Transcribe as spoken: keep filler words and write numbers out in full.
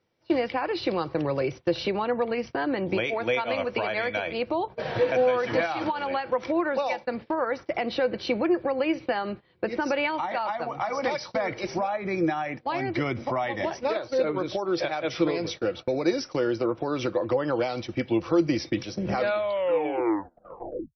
Is how does she want them released? Does she want to release them and be late, forthcoming late with the American night. people? Or does yeah. she want to let reporters well, get them first and show that she wouldn't release them, but somebody else I, got I, them? I would expect clear. Friday night Why on Good Friday. It's not yes, clear so that reporters just, have absolutely. transcripts, but what is clear is that reporters are going around to people who've heard these speeches and have no.